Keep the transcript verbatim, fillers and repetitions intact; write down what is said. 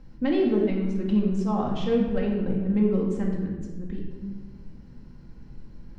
Many of the things the king saw showed plainly the mingled sentiments of the people.